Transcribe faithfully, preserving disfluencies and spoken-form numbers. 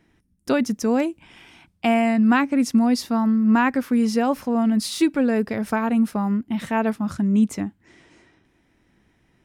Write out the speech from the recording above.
Toi to toi. En maak er iets moois van. Maak er voor jezelf gewoon een superleuke ervaring van. En ga ervan genieten.